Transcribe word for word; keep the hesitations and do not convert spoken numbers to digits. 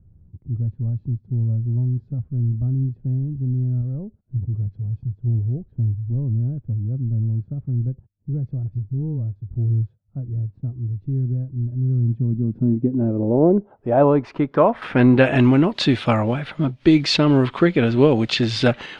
Congratulations to all those long-suffering Bunnies fans in the N R L, and congratulations to all the Hawks fans as well in the A F L. You haven't been long-suffering, but congratulations to all those supporters. Hope you had something to cheer about and, and really enjoyed your teams getting over the line. The A-League's kicked off, and uh, and we're not too far away from a big summer of cricket as well, which is uh,